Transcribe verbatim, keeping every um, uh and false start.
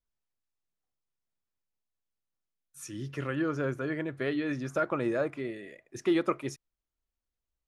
Sí, qué rollo, o sea, Estadio G N P, yo yo estaba con la idea de que es que hay otro que es